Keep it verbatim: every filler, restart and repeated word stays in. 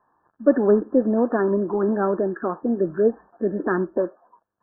but wasted no time in going out and crossing the bridge to the sandpit.